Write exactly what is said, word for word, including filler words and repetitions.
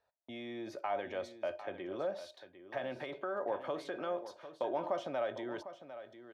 use either just a to-do list, pen and paper, or post-it notes. But one question that I do